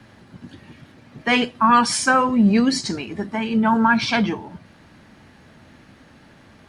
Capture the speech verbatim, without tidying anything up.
They are so used to me that they know my schedule.